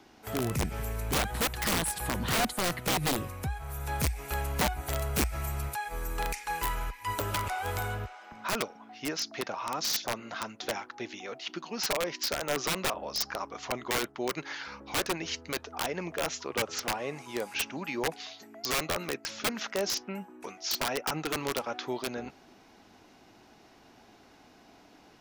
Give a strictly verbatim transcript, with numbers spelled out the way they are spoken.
Boden, der Podcast vom Handwerk B W. Hallo, hier ist Peter Haas von Handwerk B W und ich begrüße euch zu einer Sonderausgabe von Goldboden. Heute nicht mit einem Gast oder zweien hier im Studio, sondern mit fünf Gästen und zwei anderen Moderatorinnen.